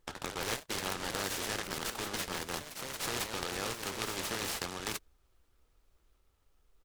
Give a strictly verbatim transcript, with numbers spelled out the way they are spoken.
aga Läti-Jaane raadis järgnevat kurvi mööda. Seest oli auto kurvi sees ja mul